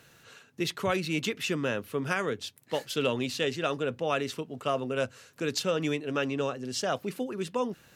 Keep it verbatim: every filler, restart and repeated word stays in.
this crazy Egyptian man from Harrods bops along. He says, you know, I'm going to buy this football club. I'm going to going to turn you into the Man United of the South. We thought he was bonkers.